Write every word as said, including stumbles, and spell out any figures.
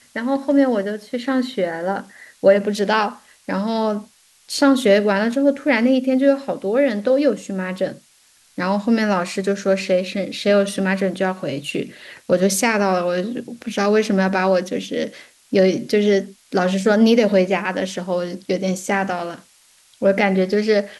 然后后面我就去上学了，我也不知道。然后上学完了之后，突然那一天就有好多人都有荨麻疹，然后后面老师就说谁谁谁有荨麻疹就要回去，我就吓到了，我就不知道为什么要把我就是有就是老师说你得回家的时候，有点吓到了。我感觉就是